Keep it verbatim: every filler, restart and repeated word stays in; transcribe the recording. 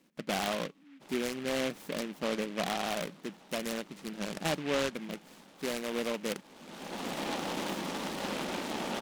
about doing this and sort of uh, the dynamic between her and Edward, and like feeling a little bit